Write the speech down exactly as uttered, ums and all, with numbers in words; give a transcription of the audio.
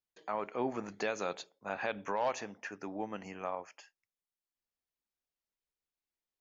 out over the desert that had brought him to the woman he loved.